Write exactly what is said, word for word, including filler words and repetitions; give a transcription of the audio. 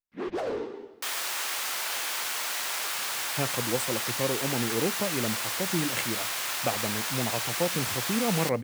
ها قد وصل قطار أمم أوروبا إلى محطته الأخيرة بعد منعطفات خطيرة مر